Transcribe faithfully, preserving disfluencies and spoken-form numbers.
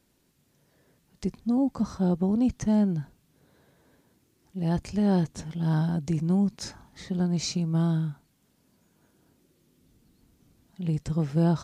תיתנו ככה, בואו ניתן לאט לאט לעדינות של הנשימה להתרווח